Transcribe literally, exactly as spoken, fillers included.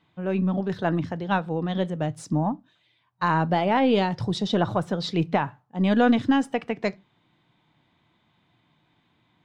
לא יגמרו בכלל מחדירה, והוא אומר את זה בעצמו. הבעיה היא התחושה של החוסר שליטה. אני עוד לא נכנס, טק טק טק.